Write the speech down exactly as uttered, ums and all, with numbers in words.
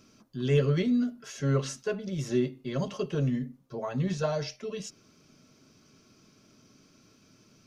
Les ruines furent stabilisées et entretenues pour un usage touristique.